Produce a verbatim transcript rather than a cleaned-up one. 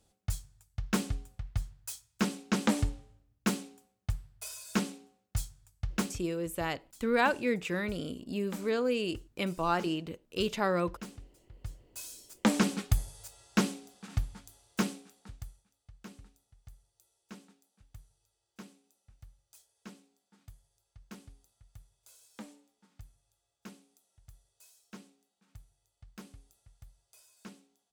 To you is that throughout your journey, you've really embodied H R O.